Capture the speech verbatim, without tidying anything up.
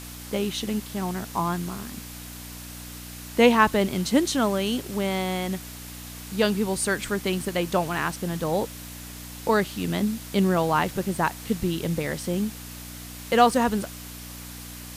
they should encounter online. They happen intentionally when young people search for things that they don't want to ask an adult or a human in real life, because that could be embarrassing. It also happens